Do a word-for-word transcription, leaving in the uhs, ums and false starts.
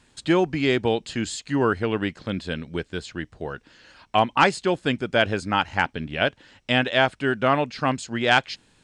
still be able to skewer Hillary Clinton with this report. Um, I still think that that has not happened yet. And after Donald Trump's reaction